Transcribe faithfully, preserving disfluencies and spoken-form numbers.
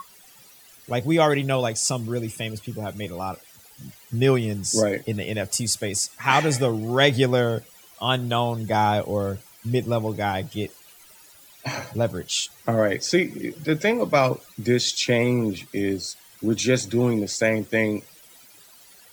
Like we already know, like some really famous people have made a lot of millions right. in the N F T space. How does the regular unknown guy or mid-level guy get leverage? All right. See, the thing about this change is we're just doing the same thing